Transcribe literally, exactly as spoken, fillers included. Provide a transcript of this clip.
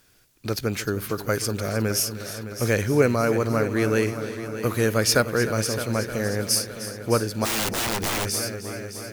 that's been true for quite some time is, okay, who am I? What am I really? Okay, if I separate myself from my parents, what is my identity?